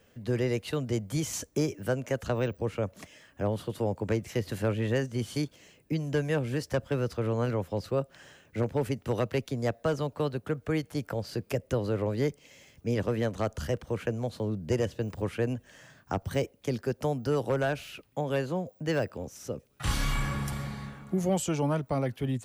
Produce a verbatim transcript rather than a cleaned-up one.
de l'élection des dix et vingt-quatre avril prochains. Alors on se retrouve en compagnie de Christopher Gégès d'ici une demi-heure juste après votre journal, Jean-François. J'en profite pour rappeler qu'il n'y a pas encore de club politique en ce quatorze janvier, mais il reviendra très prochainement, sans doute dès la semaine prochaine, après quelques temps de relâche en raison des vacances. Ouvrons ce journal par l'actualité.